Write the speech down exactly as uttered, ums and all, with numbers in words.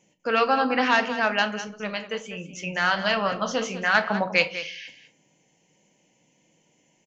Que luego cuando miras a alguien hablando simplemente sin, sin nada nuevo, no sé, sin nada como que